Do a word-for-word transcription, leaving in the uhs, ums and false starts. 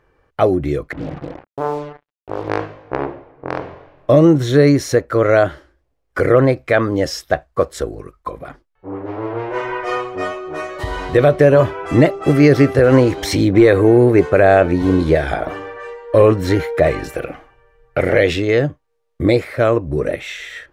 Audio. Ondřej Sekora, Kronika města Kocourkova. Devatero neuvěřitelných příběhů vyprávím já, Oldřich Kaiser. Režie Michal Bureš.